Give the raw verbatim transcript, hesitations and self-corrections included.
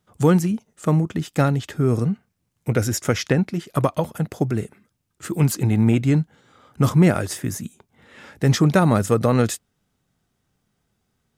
wollen Sie vermutlich gar nicht hören. Und das ist verständlich, aber auch ein Problem. Für uns in den Medien noch mehr als für Sie. Denn schon damals war Donald